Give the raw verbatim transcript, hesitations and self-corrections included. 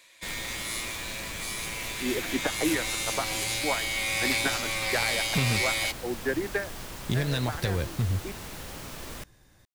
في افتتاحية في الصباح الأسبوعي مانيش نعمل دعاية حتى واحد أو الجريدة يهمنا المحتوى.